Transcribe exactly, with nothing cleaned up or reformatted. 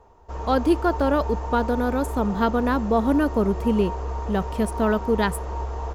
ଅଧିକତର ଉତ୍ପାଦନର ସମ୍ଭାବନା ବହନ କରୁଥିଲେ। ଲକ୍ଷ୍ୟସ୍ଥଳକୁ ରାସ୍ତା